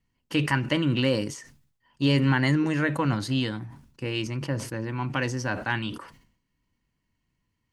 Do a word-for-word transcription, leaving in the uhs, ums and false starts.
que canta en inglés. Y el man es muy reconocido, que dicen que hasta ese man parece satánico.